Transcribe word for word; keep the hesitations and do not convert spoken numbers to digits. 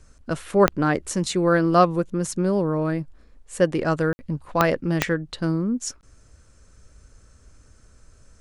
"A fortnight since you were in love with Miss Milroy," said the other in quiet, measured tones.